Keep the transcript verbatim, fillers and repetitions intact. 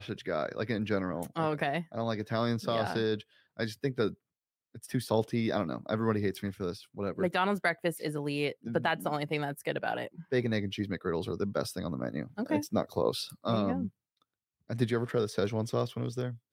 sausage guy, like in general. Oh, okay. I don't like Italian sausage. Yeah. I just think that it's too salty. I don't know. Everybody hates me for this. Whatever. McDonald's breakfast is elite, but that's the only thing that's good about it. Bacon, egg, and cheese McGriddles are the best thing on the menu. Okay. It's not close. Um, did you ever try the Szechuan sauce when it was there?